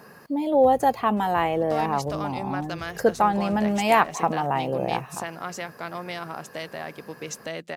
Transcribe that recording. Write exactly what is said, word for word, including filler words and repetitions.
ไม่รู้ว่าจะทำอะไรเลยอะค่ะคุณหมอคือตอนนี้มันไม่อยากทำอะไรเลยอะค่ะ